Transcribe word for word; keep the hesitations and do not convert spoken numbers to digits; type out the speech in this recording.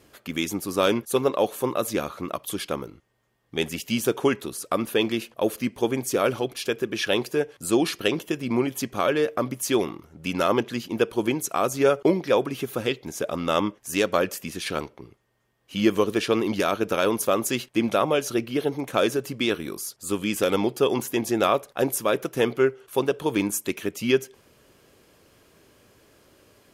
gewesen zu sein, sondern auch von Asiachen abzustammen. Wenn sich dieser Kultus anfänglich auf die Provinzialhauptstädte beschränkte, so sprengte die munizipale Ambition, die namentlich in der Provinz Asia unglaubliche Verhältnisse annahm, sehr bald diese Schranken. Hier wurde schon im Jahre dreiundzwanzig dem damals regierenden Kaiser Tiberius sowie seiner Mutter und dem Senat ein zweiter Tempel von der Provinz dekretiert,